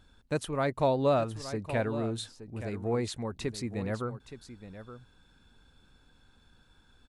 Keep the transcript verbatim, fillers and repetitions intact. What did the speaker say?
That's what I call love, said Caderousse, with a voice more tipsy than ever.